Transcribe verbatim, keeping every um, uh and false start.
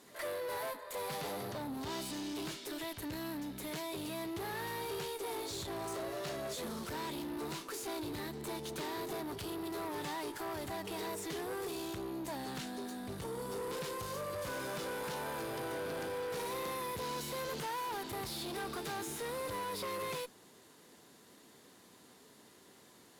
私のこと素直じゃない